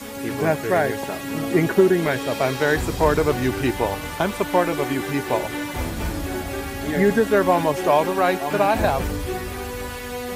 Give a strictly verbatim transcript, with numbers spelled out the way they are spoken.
people, That's right. Yourself. Including myself. I'm very supportive of you people. I'm supportive of you people. You deserve almost all the rights that I have.